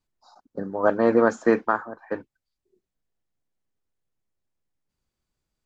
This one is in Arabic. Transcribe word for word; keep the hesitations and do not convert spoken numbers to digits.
المغنية دي مثلت مع أحمد حلمي.